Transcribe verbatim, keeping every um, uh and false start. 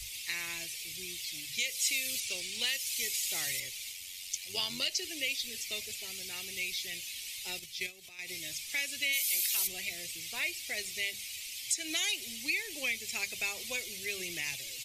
as we can get to. So let's get started. While much of the nation is focused on the nomination of Joe Biden as president and Kamala Harris as vice president, tonight we're going to talk about what really matters.